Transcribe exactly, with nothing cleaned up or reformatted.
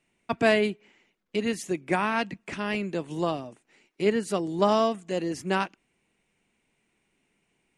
Agape, it is the God kind of love. It is a love that is not